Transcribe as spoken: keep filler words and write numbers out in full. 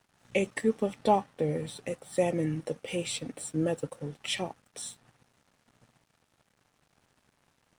A group of doctors examine the patient's medical charts.